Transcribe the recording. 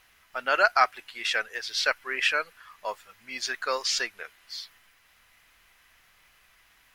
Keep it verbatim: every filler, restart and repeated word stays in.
Another application is the separation of musical signals.